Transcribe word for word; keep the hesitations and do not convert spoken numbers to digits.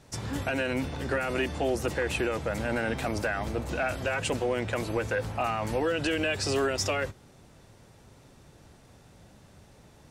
And then gravity pulls the parachute open, and then it comes down. The, the actual balloon comes with it. Um, what we're going to do next is we're going to start